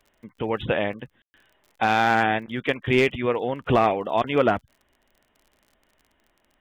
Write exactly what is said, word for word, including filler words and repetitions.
towards the end, and you can create your own cloud on your laptop.